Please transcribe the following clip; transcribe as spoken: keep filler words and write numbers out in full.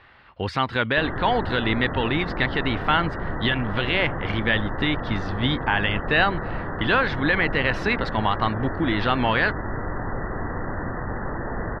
au Centre Bell contre les Maple Leafs, quand il y a des fans, il y a une vraie rivalité qui se vit à l'interne. Puis là, je voulais m'intéresser, parce qu'on va entendre beaucoup les gens de Montréal.